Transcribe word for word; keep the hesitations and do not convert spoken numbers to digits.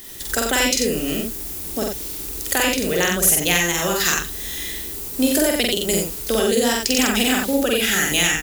ก็ใกล้ถึงหมดใกล้ถึงเวลาหมดสัญญาแล้วอะค่ะนี่ก็เลยเป็นอีกหนึ่งตัวเลือกที่ทำให้ทางผู้บริหารเนี่ย